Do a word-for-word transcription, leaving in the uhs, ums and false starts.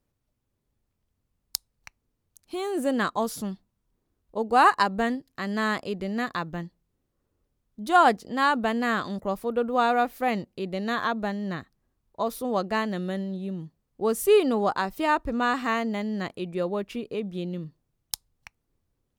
Hindze na ɔso, oguaa aban anaa Edena aban? George n'aban a nkurɔfo dodow ara frɛ no Edena aban na ɔso wɔ Ghanaman yi mu. Wosii no wɔ afe apem ahannan na aduɔwɔtwe abien mu.